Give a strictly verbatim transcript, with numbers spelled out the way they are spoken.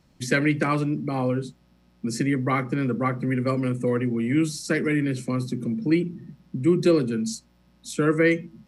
seventy thousand dollars. The City of Brockton and the Brockton Redevelopment Authority will use site readiness funds to complete due diligence, survey,